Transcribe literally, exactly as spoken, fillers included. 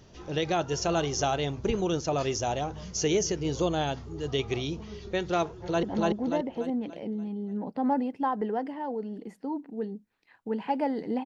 legat de salarizare, în primul rând salarizarea, să iese din zona de gri pentru a موجودة بحيث ان المؤتمر يطلع بالواجهة والاسلوب والحاجة اللي